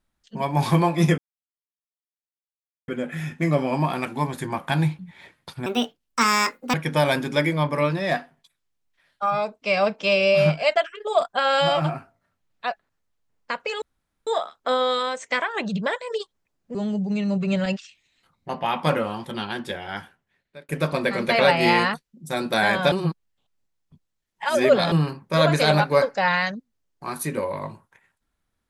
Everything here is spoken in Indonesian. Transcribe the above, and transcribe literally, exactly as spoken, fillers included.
Ngomong-ngomong iya bener. Ini ngomong-ngomong anak gue mesti makan nih. Nanti uh, ntar kita lanjut lagi ngobrolnya ya. Oke, oke. Eh, tadi lu, eh, eh, tapi lu, lu, eh, sekarang lagi di mana nih? Gue ngubungin-ngubungin lagi. Apa-apa dong, tenang aja. Kita kontak-kontak Santai lah lagi, ya. santai. Ntar, Eh, oh, Zima, lu, hmm, ntar lu habis masih ada anak gue waktu kan? masih dong.